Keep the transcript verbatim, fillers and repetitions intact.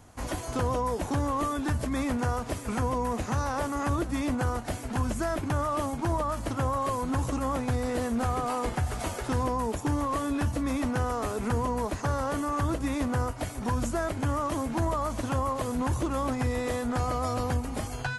دخولت منا روحا عودينا بوزبنا وبوطرا نخرينا دخولت منا روحا عودينا بوزبنا وبوطرا نخرينا